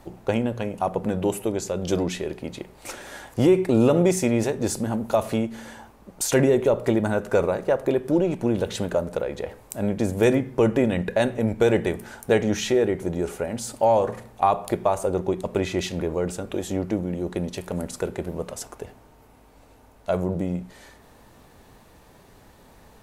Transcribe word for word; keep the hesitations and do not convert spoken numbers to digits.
कहीं ना कहीं आप अपने दोस्तों के साथ जरूर शेयर कीजिए। ये एक लंबी सीरीज है जिसमें हम काफ़ी स्टडी आई क्यू आपके लिए मेहनत कर रहा है कि आपके लिए पूरी की पूरी लक्ष्मीकांत कराई जाए, and it is very pertinent and imperative that you share it with your friends. और आपके पास अगर कोई अप्रिशिएशन के वर्ड्स हैं तो इस यूट्यूब वीडियो के नीचे कमेंट्स करके भी बता सकते हैं। I would be